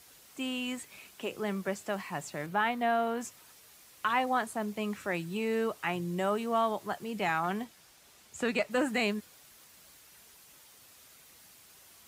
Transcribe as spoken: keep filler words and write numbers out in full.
Caitlin Bristow has her vinos. I want something for you. I know you all won't let me down. So get those names.